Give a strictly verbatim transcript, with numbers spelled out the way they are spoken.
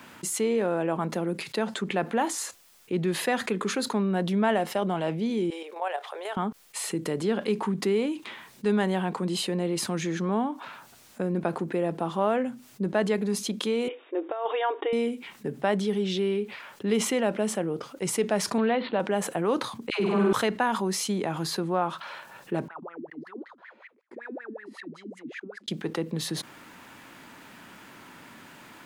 laisser à leur interlocuteur toute la place et de faire quelque chose qu'on a du mal à faire dans la vie, et moi la première, hein, c'est-à-dire écouter de manière inconditionnelle et sans jugement, euh, ne pas couper la parole, ne pas diagnostiquer, ne pas orienter, ne pas diriger, laisser la place à l'autre. Et c'est parce qu'on laisse la place à l'autre et qu'on le prépare aussi à recevoir la parole des autres que se disent des choses qui peut-être ne se sont